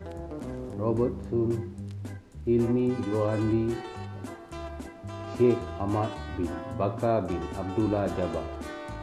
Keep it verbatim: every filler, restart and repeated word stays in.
Robertson, Hilmi Rohandi, Sheikh Ahmad bin Bakar bin Abdullah Jabbar.